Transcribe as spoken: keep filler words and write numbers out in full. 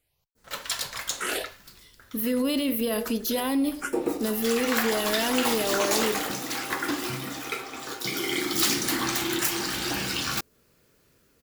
viwili vya kijani na viwili vya rangi ya waridi.